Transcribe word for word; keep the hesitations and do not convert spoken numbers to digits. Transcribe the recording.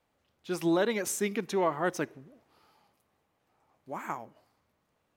Just letting it sink into our hearts like, wow.